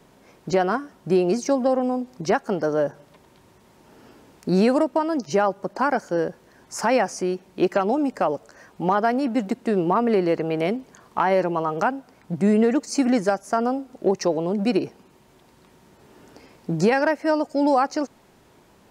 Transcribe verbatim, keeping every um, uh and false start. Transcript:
жана деңиз жолдорунун жакындыгы. Европанын жалпы тарыхы, саясий, экономикалык, маданий бирдиктүү мамилелери менен айырмаланган дүйнөлүк цивилизациянын очогунун бири. Географиялык улуу ачыл